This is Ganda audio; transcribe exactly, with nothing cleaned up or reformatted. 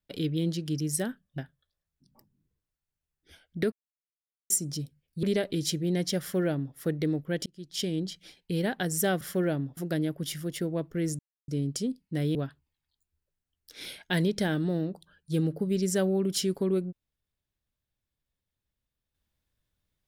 ebyenjigiriza. Dokita Besigye yalira ekibiina kya Forum for Democratic Change era azza Forum avuganya ku kifo ky'obwa pulezidenti naye wa. Anita Among ye mukubiriza w'olukiiko lwe